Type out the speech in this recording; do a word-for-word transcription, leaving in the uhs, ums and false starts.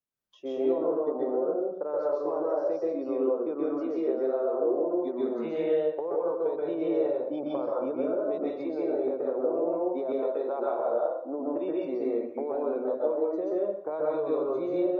Chirurgia, trasformare chirurgie generală unu, chirurgie, ortopedie infantilă, medicină internă unu, diabet, zahăr, nutriție, bolile metabolice, cardiologie,